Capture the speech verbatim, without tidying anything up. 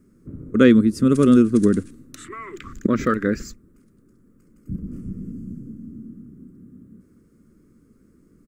Por daí, morri de cima da varanda do gordo. One short, guys.